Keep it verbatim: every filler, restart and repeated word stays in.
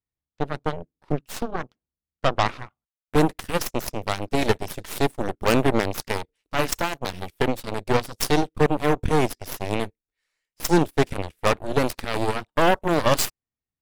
Det var den kultur, der var her. Bent Christensen var en del af det succesfulde Brøndby-mandskab, der i starten af halvfemserne gjorde sig til på den europæiske scene. Siden fik han en flot udlandskarriere og opnåede også